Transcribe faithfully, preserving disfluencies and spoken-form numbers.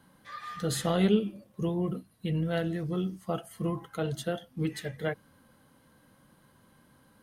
The soil proved invaluable for fruit culture, which attracted